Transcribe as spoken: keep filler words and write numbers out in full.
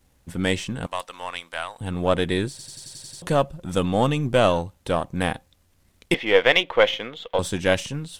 Information about the Morning Bell and what it is, look up the morning bell dot net. If you have any questions or suggestions